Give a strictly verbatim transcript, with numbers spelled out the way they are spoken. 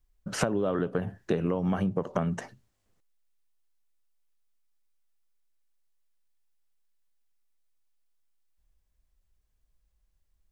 saludable, pues, que es lo más importante.